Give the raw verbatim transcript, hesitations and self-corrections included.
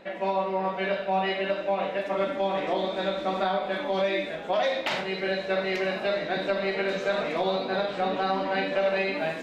forty, one minute forty, minute forty, ten minute forty, all the minutes come down, ten forty, ten forty, seventy minutes, seventy minutes, seventy, then seventy minutes, seventy, all the minutes come down, nine seventy, nine